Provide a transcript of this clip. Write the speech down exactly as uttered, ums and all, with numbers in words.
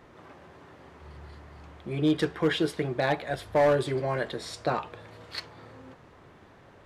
You need to push this thing back as far as you want it to stop.